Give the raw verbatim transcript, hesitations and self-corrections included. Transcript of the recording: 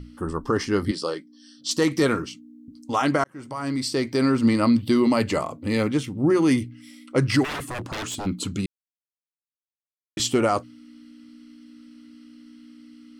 linebackers are appreciative. He's like, steak dinners. Linebackers buying me steak dinners. I mean, I'm doing my job. You know, just really a joyful person to be. He stood out.